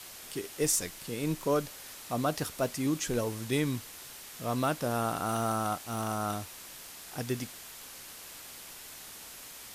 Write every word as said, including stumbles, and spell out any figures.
כעסק, כאין קוד, רמת אכפתיות של העובדים, רמת ה... ה... ה... הדדיק...